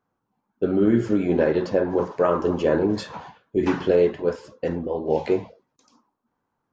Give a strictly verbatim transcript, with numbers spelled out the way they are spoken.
The move reunited him with Brandon Jennings, who he played with in Milwaukee.